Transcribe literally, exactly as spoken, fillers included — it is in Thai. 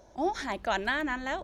โอ้หายก่อนหน้านั้นแล้ว